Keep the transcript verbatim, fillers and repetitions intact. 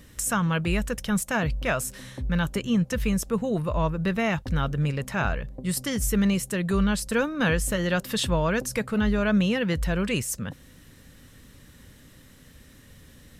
Samarbetet kan stärkas, men att det inte finns behov av beväpnad militär. Justitieminister Gunnar Strömmer säger att försvaret ska kunna göra mer vid terrorism.